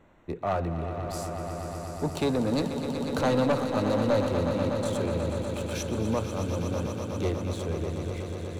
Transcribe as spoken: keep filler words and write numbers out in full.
bir alimlerimiz. Bu kelimenin kaynamak anlamına geldiği söyleniyor. Tutuşturulmak anlamına geldiği söyleniyor.